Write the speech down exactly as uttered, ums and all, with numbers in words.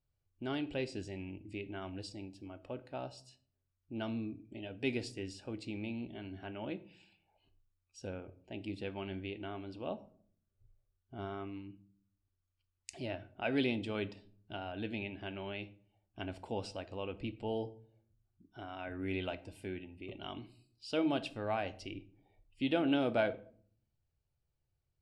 nine places in Vietnam listening to my podcast. Num, you know, biggest is Ho Chi Minh and Hanoi. So thank you to everyone in Vietnam as well. Um, yeah, I really enjoyed uh, living in Hanoi. And of course, like a lot of people, uh, I really like the food in Vietnam. So much variety. If you don't know about